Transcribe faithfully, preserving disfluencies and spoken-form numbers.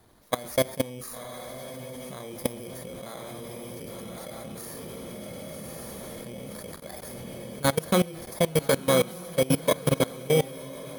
Five seconds. Five seconds. Now this comes ten different modes, so you've got things like